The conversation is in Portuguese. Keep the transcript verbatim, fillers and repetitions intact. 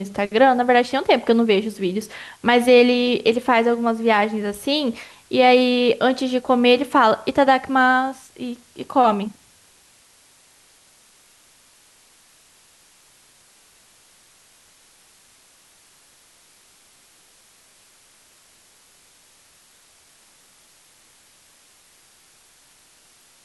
Instagram, na verdade tem um tempo que eu não vejo os vídeos, mas ele, ele faz algumas viagens assim, e aí antes de comer ele fala itadakimasu e, e come.